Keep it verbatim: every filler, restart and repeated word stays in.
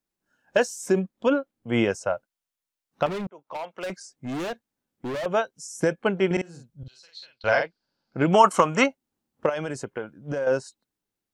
a simple V S R. Coming to complex, here you have a serpentinous dissection tract removed from the primary septal. The